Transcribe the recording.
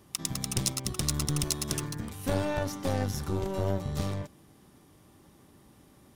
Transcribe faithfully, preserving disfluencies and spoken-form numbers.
First day of school.